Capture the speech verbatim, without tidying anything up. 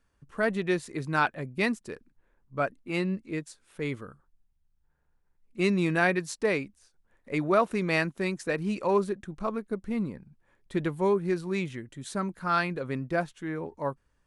Prejudice is not against it, but in its favor. In the United States, a wealthy man thinks that he owes it to public opinion to devote his leisure to some kind of industrial or